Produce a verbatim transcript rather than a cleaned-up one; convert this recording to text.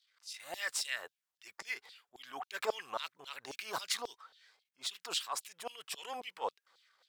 ছ্যা ছ্যা, দেখলে ওই লোকটা কেমন নাক না ঢেকেই হাঁচলো? এসব তো স্বাস্থ্যের জন্য চরম বিপদ।